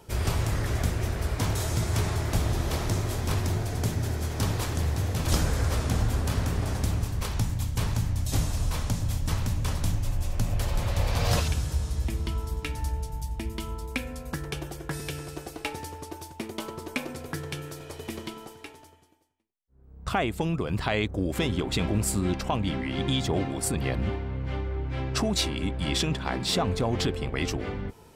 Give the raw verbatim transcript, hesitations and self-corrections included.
泰丰轮胎股份有限公司创立于一九五四年，初期以生产橡胶制品为主，